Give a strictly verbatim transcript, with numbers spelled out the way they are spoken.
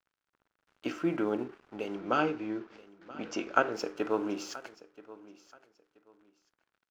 If we don't, then in my view, we take unacceptable risks.